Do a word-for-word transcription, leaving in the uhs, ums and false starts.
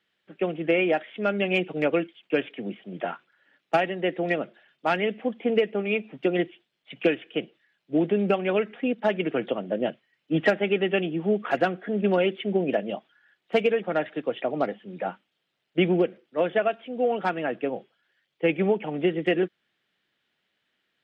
국경지대에 약 십만 명의 병력을 집결시키고 있습니다. 바이든 대통령은 만일 푸틴 대통령이 국경에 집결시킨 모든 병력을 투입하기를 결정한다면 이 차 세계대전 이후 가장 큰 규모의 침공이라며 세계를 변화시킬 것이라고 말했습니다. 미국은 러시아가 침공을 감행할 경우 대규모 경제 제재를